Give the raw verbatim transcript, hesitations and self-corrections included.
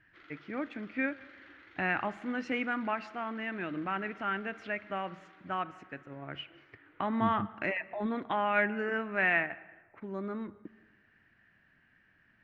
gerekiyor. Çünkü e, aslında şeyi ben başta anlayamıyordum. Bende bir tane de Trek dağ, dağ bisikleti var. Ama e, onun ağırlığı ve kullanım